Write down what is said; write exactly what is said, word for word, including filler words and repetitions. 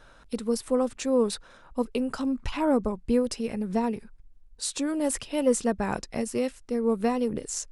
It was full of jewels of incomparable beauty and value, strewn as carelessly about as if they were valueless.